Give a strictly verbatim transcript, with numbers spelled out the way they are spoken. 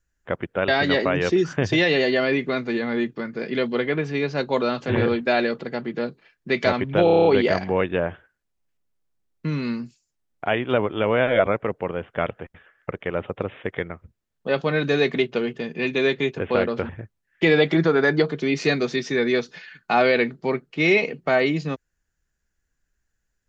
Capital, Ya, si no ya, fallas. sí, sí, ya, ya, ya ya me di cuenta, ya me di cuenta. Y lo peor es que te sigues acordando hasta el día de hoy. Dale, otra capital. De Capital de Camboya. Camboya. Hmm, Ahí la, la voy a agarrar, pero por descarte, porque las otras sé que no. Voy a poner D de Cristo, ¿viste? El D de Cristo es Exacto. poderoso. ¿Qué D de Cristo? D de Dios que estoy diciendo, sí, sí, de Dios. A ver, ¿por qué país no?